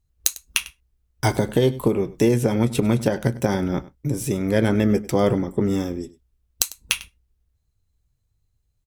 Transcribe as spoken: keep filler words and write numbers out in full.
Akakeekuro teezamu kimwe kyakataano nizingana n'emitwaro makumi abiri.